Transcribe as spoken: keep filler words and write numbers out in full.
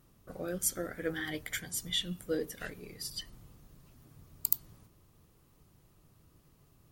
Oils or automatic transmission fluids are used.